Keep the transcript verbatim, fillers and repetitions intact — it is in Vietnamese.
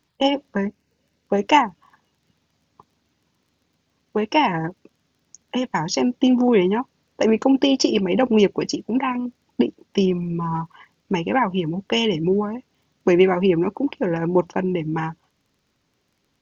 Ê, với với cả với cả ê bảo xem tin vui đấy nhá. Tại vì công ty chị mấy đồng nghiệp của chị cũng đang định tìm ờ, mấy cái bảo hiểm ok để mua ấy. Bởi vì bảo hiểm nó cũng kiểu là một phần để mà